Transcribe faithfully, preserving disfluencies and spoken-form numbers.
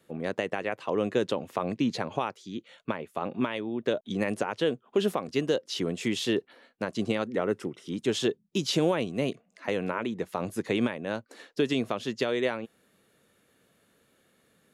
我们要带大家讨论各种房地产话题，买房卖屋的疑难杂症，或是坊间的奇闻趣事。那今天要聊的主题就是一千万以内还有哪里的房子可以买呢？最近房市交易量